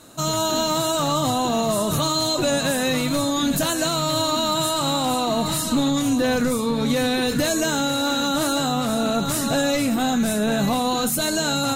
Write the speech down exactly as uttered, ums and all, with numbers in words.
خواب ایوون طلا مونده روی دلم، ای همه حاصلم.